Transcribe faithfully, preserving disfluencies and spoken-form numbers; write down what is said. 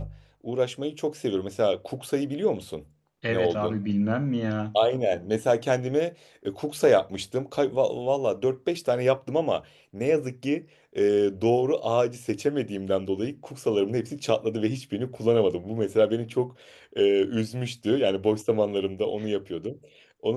uğraşmayı çok seviyorum. Mesela kuksayı biliyor musun? Ne Evet olduğunu? abi, bilmem mi ya? Aynen. Mesela kendime e, kuksa yapmıştım. Kay- va- Valla dört beş tane yaptım ama ne yazık ki e, doğru ağacı seçemediğimden dolayı kuksalarımın hepsi çatladı ve hiçbirini kullanamadım. Bu mesela beni çok e, üzmüştü. Yani boş zamanlarımda onu yapıyordum.